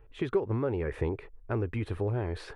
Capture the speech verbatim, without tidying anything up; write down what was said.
She's got the money, I think, and the beautiful house.